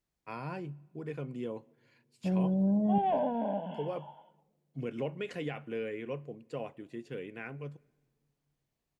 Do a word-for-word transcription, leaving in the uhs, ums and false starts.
อายพูดได้คำเดียวอืช็อกเพราะว่ามเหมือนรถไม่ขยับเลยรถผมจอดอยู่เฉยๆน้ำก็